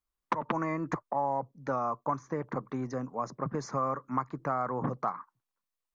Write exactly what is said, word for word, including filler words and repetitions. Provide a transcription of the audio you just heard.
Proponent of the concept of design was Professor Makitaro Hotta.